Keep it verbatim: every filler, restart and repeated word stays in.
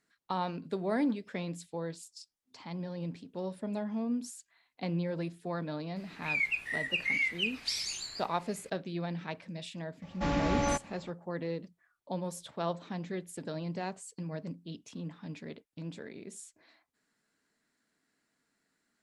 Um, the war in Ukraine's forced ten million people from their homes, and nearly four million have fled the country. The Office of the U N High Commissioner for Human Rights has recorded almost twelve hundred civilian deaths and more than eighteen hundred injuries.